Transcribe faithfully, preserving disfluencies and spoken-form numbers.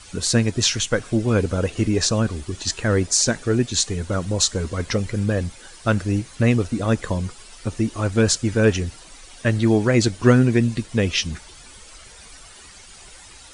of saying a disrespectful word about a hideous idol which is carried sacrilegiously about Moscow by drunken men under the name of the icon of the Iversky Virgin, and you will raise a groan of indignation.